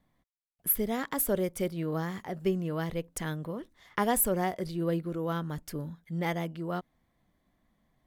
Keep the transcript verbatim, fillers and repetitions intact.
Sera acorete riũa thĩinĩ wa rectangle, agacora riũa igũrũ wa matu na rangi wa